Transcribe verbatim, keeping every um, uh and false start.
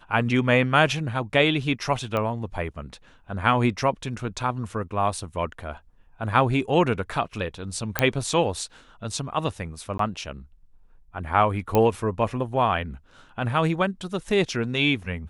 and you may imagine how gaily he trotted along the pavement, and how he dropped into a tavern for a glass of vodka, and how he ordered a cutlet and some caper sauce and some other things for luncheon, and how he called for a bottle of wine, and how he went to the theatre in the evening,